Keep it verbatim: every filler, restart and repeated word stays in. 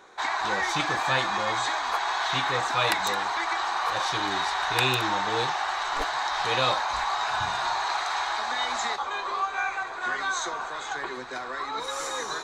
Yo, she could fight, bro. She could fight, bro. That shit was clean, my boy. Straight up. Amazing. You're so frustrated with that, right? You